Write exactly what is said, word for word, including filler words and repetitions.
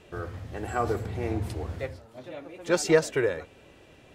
and how they're paying for it. Just yesterday,